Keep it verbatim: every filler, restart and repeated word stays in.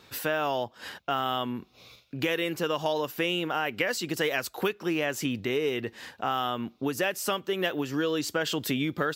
fell, um, get into the Hall of Fame, I guess you could say, as quickly as he did. Um, was that something that was really special to you personally?